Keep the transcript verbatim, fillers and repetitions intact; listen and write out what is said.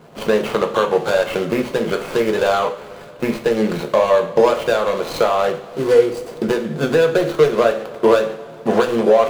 snakes for the purple passion. These things are faded out. These things are blushed out on the side. Erased. They're, they're basically like like rainwater.